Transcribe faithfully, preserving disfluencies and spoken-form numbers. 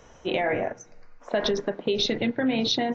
areas, such as the patient information,